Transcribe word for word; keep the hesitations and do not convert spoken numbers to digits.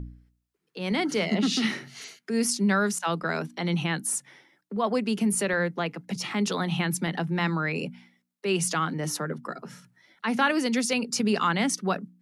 in a dish, boost nerve cell growth and enhance what would be considered like a potential enhancement of memory based on this sort of growth. I thought it was interesting, to be honest, what